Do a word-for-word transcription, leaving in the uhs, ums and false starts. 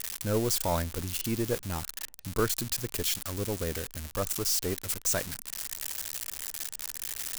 Snow was falling, but he heeded it not, and burst into the kitchen a little later in a breathless state of excitement.